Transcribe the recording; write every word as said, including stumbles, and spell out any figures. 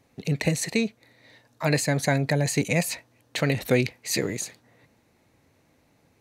intensity on the Samsung Galaxy S twenty-three series.